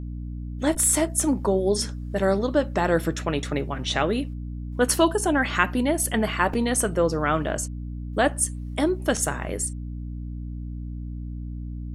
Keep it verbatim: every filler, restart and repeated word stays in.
Let's set some goals that are a little bit better for twenty twenty-one, shall we? Let's focus on our happiness and the happiness of those around us. Let's emphasize